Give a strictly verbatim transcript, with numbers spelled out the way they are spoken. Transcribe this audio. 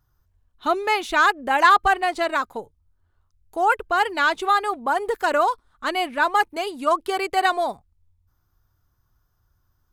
હંમેશા દડા પર નજર રાખો! કોર્ટ પર નાચવાનું બંધ કરો અને રમતને યોગ્ય રીતે રમો.